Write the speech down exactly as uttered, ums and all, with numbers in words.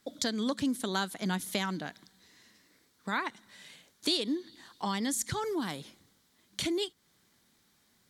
walked in looking for love and I found it, right? Then Inez Conway, connect.